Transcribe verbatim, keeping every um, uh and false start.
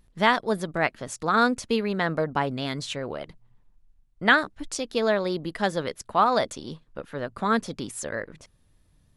That was a breakfast long to be remembered by Nan Sherwood. Not particularly because of its quality, but for the quantity served.